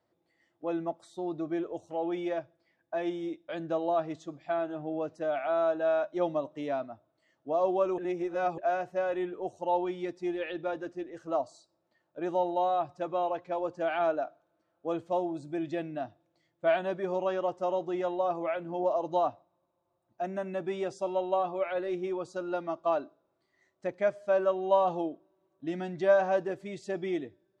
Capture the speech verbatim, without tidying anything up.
والمقصود بالأخروية أي عند الله سبحانه وتعالى يوم القيامة. وأول لهذا آثار الأخروية لعبادة الإخلاص رضا الله تبارك وتعالى والفوز بالجنة. فعن أبي هريرة رضي الله عنه وأرضاه أن النبي صلى الله عليه وسلم قال: تكفل الله لمن جاهد في سبيله